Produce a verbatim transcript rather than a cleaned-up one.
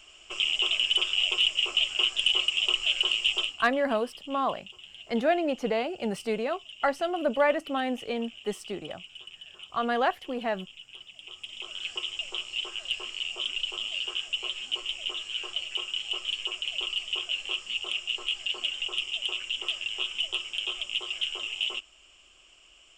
I'm your host, Molly, and joining me today in the studio are some of the brightest minds in this studio. On my left, we have